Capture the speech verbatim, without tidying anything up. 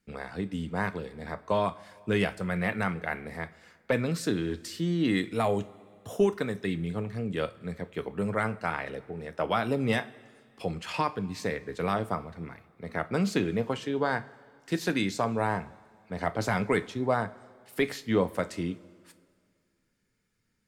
มาเฮ้ยดีมากเลยนะครับก็เลยอยากจะมาแนะนำกันนะฮะเป็นหนังสือที่เราพูดกันในธีมนี้ค่อนข้างเยอะนะครับเกี่ยวกับเรื่องร่างกายอะไรพวกนี้แต่ว่าเล่มนี้ผมชอบเป็นพิเศษเดี๋ยวจะเล่าให้ฟังว่าทำไมนะครับหนังสือเนี่ยเขาชื่อว่าทฤษฎีซ่อมร่างนะครับภาษาอังกฤษชื่อว่า Fix Your Fatigue